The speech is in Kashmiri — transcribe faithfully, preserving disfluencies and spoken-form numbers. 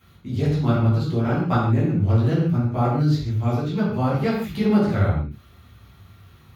یتھ مرمتس دوران پننین وۄلرین فن پارن ہنٛز حفاظت چھ مےٚ واریاہ فکر مند کران۔